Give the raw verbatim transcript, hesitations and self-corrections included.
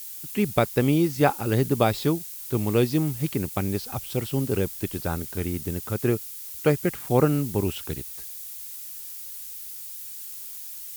تُہۍ بدتمیز یا علیحدٕ باسیٚو، تہٕ مُلٲزِم ہٮ۪کہِ نہٕ پنٛنِس افسر سُنٛد رٲبطٕچ زانٛکٲری دِنہٕ خٲطرٕ تۄہہِ پٮ۪ٹھ فوراً بھروسہٕ کٔرِتھ۔